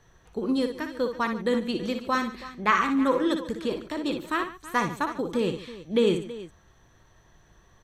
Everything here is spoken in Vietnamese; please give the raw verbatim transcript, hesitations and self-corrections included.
cũng như các cơ quan đơn vị liên quan đã nỗ lực thực hiện các biện pháp, giải pháp cụ thể để